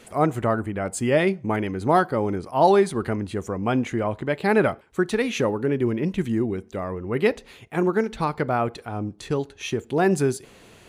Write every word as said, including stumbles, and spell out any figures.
on photography dot c a. My name is Marco, and as always, we're coming to you from Montreal, Quebec, Canada. For today's show, we're going to do an interview with Darwin Wiggett, and we're going to talk about um, tilt shift lenses.